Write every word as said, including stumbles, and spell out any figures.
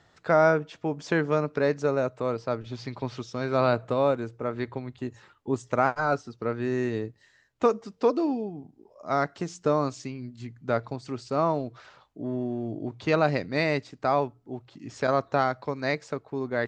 ficar, tipo, observando prédios aleatórios, sabe? Tipo assim, construções aleatórias, pra ver como que os traços, pra ver to, to- todo a questão, assim, de, da construção, o, o que ela remete e tal, o que, se ela tá conexa com o lugar